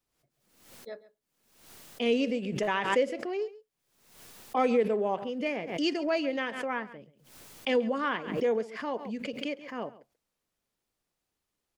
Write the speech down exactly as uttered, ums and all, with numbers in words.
Yep. And either you die physically or you're the walking dead. Either way, you're not thriving. And why? There was help. You could get help.